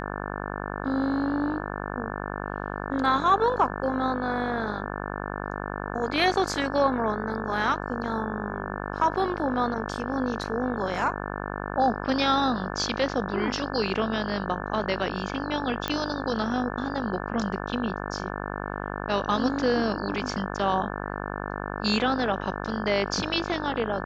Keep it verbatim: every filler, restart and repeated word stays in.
음, 나 화분 가꾸면은 어디에서 즐거움을 얻는 거야? 그냥 화분 보면은 기분이 좋은 거야? 어, 그냥 집에서 물 응. 주고 이러면은 막, 아, 내가 이 생명을 키우는구나 하, 하는 뭐 그런 느낌이 있지. 야, 아무튼 우리 음, 진짜 일하느라 바쁜데 취미 생활이라